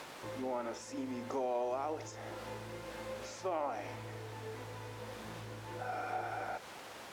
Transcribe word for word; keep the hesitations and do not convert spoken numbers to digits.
You wanna see me go all out? Fine. Uh...